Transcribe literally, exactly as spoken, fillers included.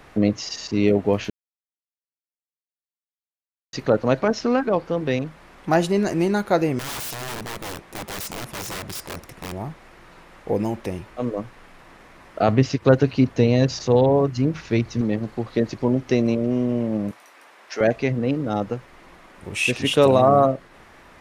se eu gosto de bicicleta, mas parece legal também. Mas nem na, nem na academia tem a fazer a bicicleta que tem lá? Ou não tem? Ah, não. A bicicleta que tem é só de enfeite mesmo, porque tipo não tem nenhum tracker nem nada. Oxe, você fica lá,